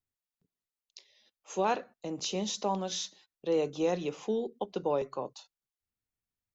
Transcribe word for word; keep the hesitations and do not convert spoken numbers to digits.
Foar- en tsjinstanners reagearje fûl op de boykot.